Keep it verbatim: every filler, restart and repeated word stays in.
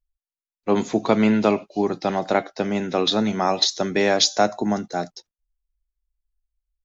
L'enfocament del curt en el tractament dels animals també ha estat comentat.